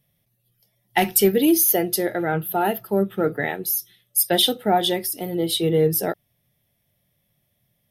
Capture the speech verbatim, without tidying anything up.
Activities center around five core programs. Special projects and initiatives are